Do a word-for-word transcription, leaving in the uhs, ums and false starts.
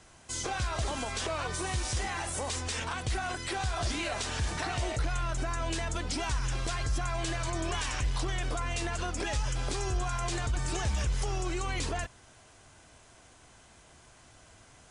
I'm a boss. I shots. Uh. I call the call. Yeah. Couple cars I don't never drive. Bikes I don't never ride. Crib I ain't never been. Pool I don't never swim. Fool you ain't better.